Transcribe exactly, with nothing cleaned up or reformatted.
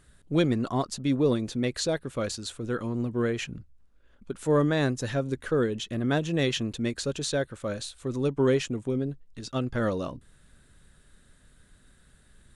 Women ought to be willing to make sacrifices for their own liberation. But for a man to have the courage and imagination to make such a sacrifice for the liberation of women is unparalleled.